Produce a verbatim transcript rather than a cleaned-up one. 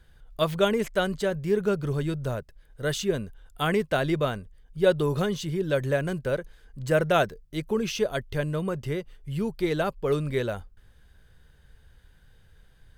अफगाणिस्तानच्या दीर्घ गृहयुद्धात रशियन आणि तालिबान या दोघांशीही लढल्यानंतर जर्दाद एकोणीसशे अठ्ठ्याण्णऊ मध्ये यूकेला पळून गेला.